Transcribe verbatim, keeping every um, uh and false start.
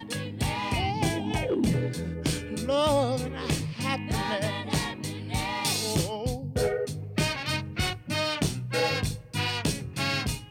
Love and happiness. Oh.